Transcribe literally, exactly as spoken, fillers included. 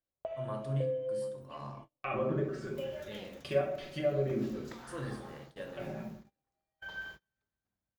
マトリックスとか、あ、マトリックス。えキア、キアヌ・リーブス。そうですね、キアヌ・リーブス。